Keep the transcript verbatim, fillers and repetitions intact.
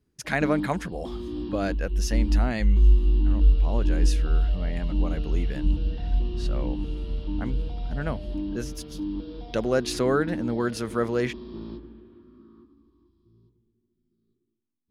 it's kind of uncomfortable, but at the same time, I don't apologize for who I am and what I believe in. So I'm, I don't know. This is a double-edged sword in the words of Revelation.